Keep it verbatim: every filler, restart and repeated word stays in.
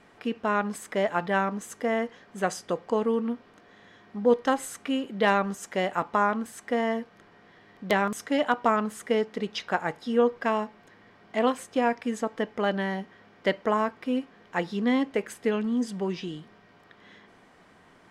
pánské a dámské za sto korun, botasky dámské a pánské, dámské a pánské trička a tílka, elastiáky zateplené, tepláky a jiné textilní zboží.